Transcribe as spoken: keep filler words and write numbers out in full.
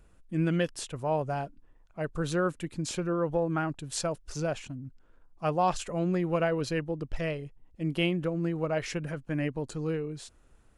In the midst of all that, I preserved a considerable amount of self-possession. I lost only what I was able to pay, and gained only what I should have been able to lose.